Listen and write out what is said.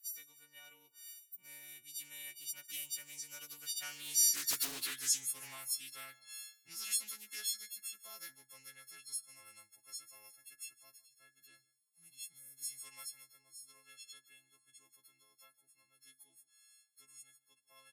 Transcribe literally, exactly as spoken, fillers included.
tego wymiaru. My widzimy jakieś napięcia między narodowościami z tytułu tej dezinformacji, tak? No zresztą to nie pierwszy taki przypadek, bo pandemia też doskonale nam pokazywała takie przypadki, tak? Gdzie mieliśmy dezinformację na temat zdrowia, szczepień, dochodziło potem do ataków na medyków, do różnych podpaleń.